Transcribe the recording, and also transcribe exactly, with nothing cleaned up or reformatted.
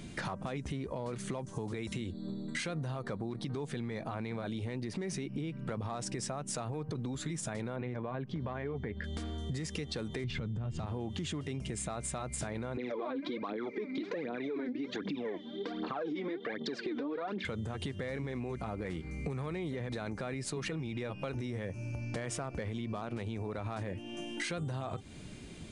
खा पाई थी और फ्लॉप हो गई थी। श्रद्धा कपूर की दो फिल्में आने वाली हैं, जिसमें से एक प्रभास के साथ साहो तो दूसरी साइना नेहवाल की बायोपिक, जिसके चलते श्रद्धा साहो की शूटिंग के साथ साथ साइना नेहवाल की बायोपिक की तैयारियों में भी जुटी हैं। हाल ही में प्रैक्टिस के दौरान श्रद्धा के पैर में मोच आ गई। उन्होंने यह जानकारी सोशल मीडिया पर दी है। ऐसा पहली बार नहीं हो रहा है। श्रद्धा